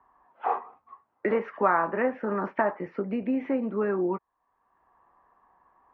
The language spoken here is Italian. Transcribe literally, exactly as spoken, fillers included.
Le squadre sono state suddivise in due urne.